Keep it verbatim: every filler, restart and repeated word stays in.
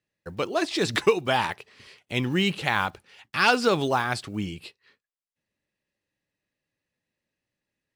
But let's just go back and recap. As of last week,